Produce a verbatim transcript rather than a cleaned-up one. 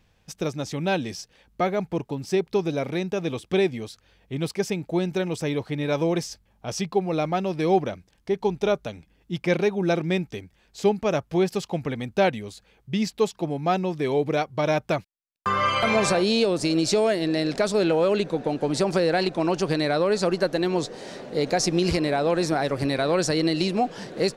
Las transnacionales pagan por concepto de la renta de los predios en los que se encuentran los aerogeneradores, así como la mano de obra que contratan y que regularmente son para puestos complementarios vistos como mano de obra barata. Estamos ahí, o se inició en el caso de lo eólico con Comisión Federal y con ocho generadores. Ahorita tenemos eh, casi mil generadores, aerogeneradores ahí en el Istmo. Esto